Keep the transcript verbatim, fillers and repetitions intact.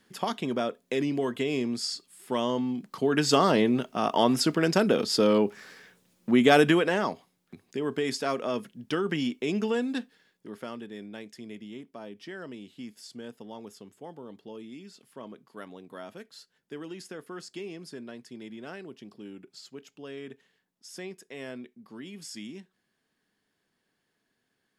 talking about any more games from Core Design uh, on the Super Nintendo. So we got to do it now. They were based out of Derby, England. They were founded in nineteen eighty-eight by Jeremy Heath Smith, along with some former employees from Gremlin Graphics. They released their first games in nineteen eighty-nine, which include Switchblade, Saint and Grievesy.